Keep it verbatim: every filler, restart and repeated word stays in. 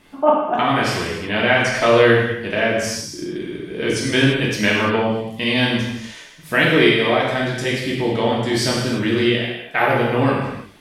Honestly, you know, it adds color, it adds, uh, it's it's memorable, and frankly, a lot of times it takes people going through something really out of the norm.